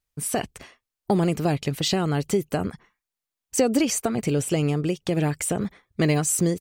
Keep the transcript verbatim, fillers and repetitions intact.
sätt, om man inte verkligen förtjänar titeln. Så jag dristar mig till att slänga en blick över axeln medan jag smiter